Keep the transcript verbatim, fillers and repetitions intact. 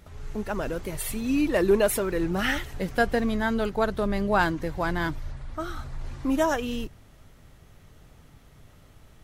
Un camarote así, la luna sobre el mar. Está terminando el cuarto menguante, Juana. Ah, mirá, y...